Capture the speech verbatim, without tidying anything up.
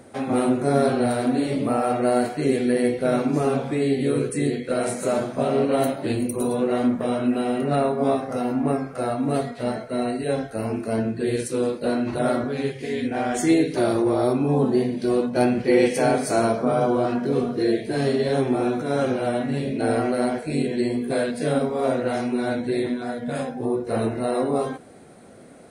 มังคลานิบาราติเลกัมมาปิยุจิตัสสะพลัตติงโกรัมปนาลาวะกัมมัคกัมมัตตตายะกังกันติโสตันตาเวทินาสิตาวามุนินตุตันเตชัสสะภาวันตุเตชะยะมังคลานินาราคิลิงกัจจวารังอตินาตปุตังภาวะ